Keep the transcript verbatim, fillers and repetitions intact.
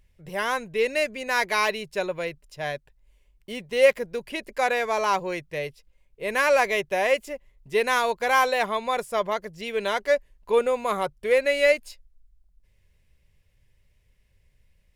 ध्यान देने बिना गाड़ी चलबैत छथि। ई देखि दुखित करयवला होइत अछि। एना लगैत अछि जेना ओकरा ले हमर सभक जीवनक कोनो महत्वे नहि अछि।